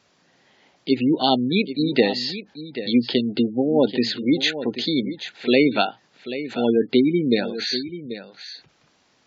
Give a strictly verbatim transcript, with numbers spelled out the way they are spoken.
If you are meat eaters, you can devour this rich protein flavor for your daily meals.